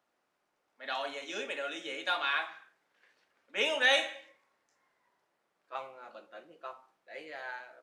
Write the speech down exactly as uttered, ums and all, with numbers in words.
Mày đòi về dưới, mày đòi ly dị tao mà. Mày biến luôn đi. Con bình tĩnh đi con, để